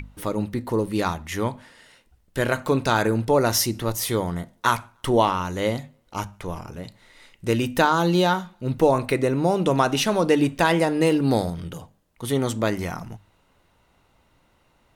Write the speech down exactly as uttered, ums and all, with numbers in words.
fare un piccolo viaggio per raccontare un po' la situazione attuale, attuale dell'Italia, un po' anche del mondo, ma diciamo dell'Italia nel mondo, così non sbagliamo.